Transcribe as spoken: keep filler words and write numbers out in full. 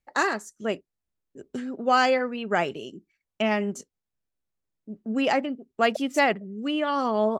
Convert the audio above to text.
ask, like, why are we writing? And we, I think, like you said, we all